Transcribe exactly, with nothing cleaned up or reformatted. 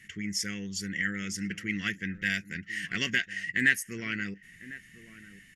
between selves and eras and between life and death. And I love that. And that's the line I